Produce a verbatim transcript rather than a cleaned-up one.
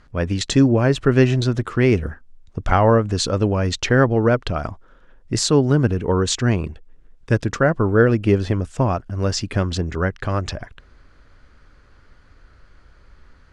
By these two wise provisions of the Creator, the power of this otherwise terrible reptile is so limited or restrained that the trapper rarely gives him a thought unless he comes in direct contact.